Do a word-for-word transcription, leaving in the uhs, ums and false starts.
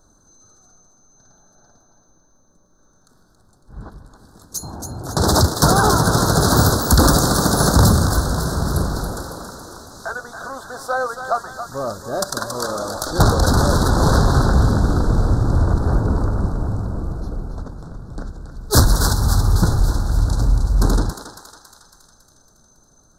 Enemy cruise missile incoming. Bro, that's a whole uh, shit right